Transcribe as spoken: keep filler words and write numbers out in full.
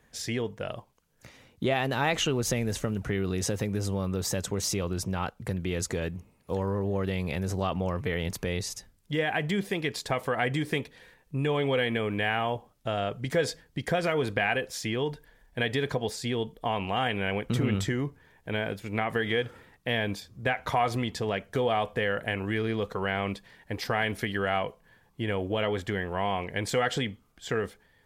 Sealed, though. Yeah, and I actually was saying this from the pre-release. I think this is one of those sets where Sealed is not going to be as good or rewarding, and is a lot more variance-based. Yeah, I do think it's tougher. I do think, knowing what I know now, uh, because because I was bad at Sealed, and I did a couple Sealed online, and I went two mm-hmm. and two, and I, it was not very good. And that caused me to like go out there and really look around and try and figure out, you know, what I was doing wrong. And so actually sort of